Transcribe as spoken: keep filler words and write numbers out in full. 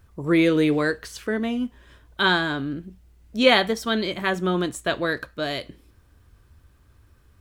really works for me. Um, yeah, this one, it has moments that work, but